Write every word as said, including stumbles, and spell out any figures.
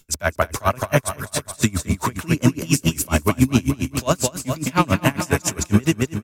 It's backed by product experts, so you can quickly and easily find what you need. Plus, you can count on access to a committed